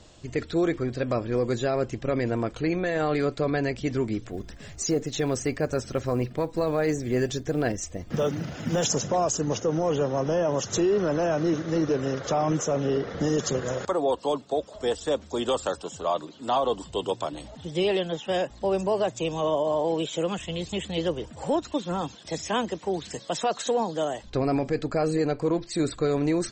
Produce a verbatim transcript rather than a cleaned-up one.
arhitekturi koju treba prilagođavati promjenama klime, ali o tome neki drugi put. Sjetit ćemo se i katastrofalnih poplava iz dvije hiljade četrnaeste. Da nešto spasimo što možemo, ali nemamo s čime, nema nigdje ni čamca, ni ničega. Prvo to pokupe sve koji dosta što su radili, narodu što dopane. Dijeljeno sve ovim bogatim, ovi siromašni nisu ništa ni dobili. Kotko znam, te stranke puste, pa svako svom daje. To nam opet ukazuje na korupciju s kojom ni